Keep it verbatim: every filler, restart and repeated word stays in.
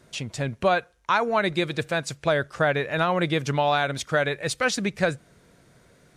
Washington, but I want to give a defensive player credit, and I want to give Jamal Adams credit, especially because